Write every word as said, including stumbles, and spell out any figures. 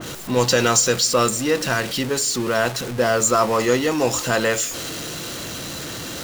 متناسب سازی ترکیب صورت در زوایای مختلف